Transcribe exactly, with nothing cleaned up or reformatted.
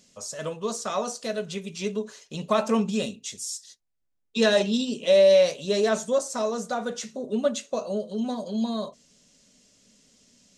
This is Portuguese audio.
Eram duas salas que eram divididas em quatro ambientes. E aí, é, e aí as duas salas davam tipo uma, tipo, uma, uma